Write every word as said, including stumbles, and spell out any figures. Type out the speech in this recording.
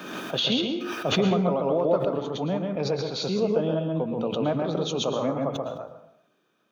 Així, afirma que la quota corresponent és excessiva tenint en compte els metres de soterrament afectat.